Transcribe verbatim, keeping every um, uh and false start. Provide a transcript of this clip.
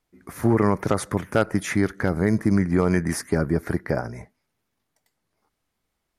Furono trasportati circa venti milioni di schiavi africani.